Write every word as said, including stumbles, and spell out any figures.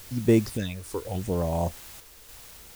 the big thing for overall.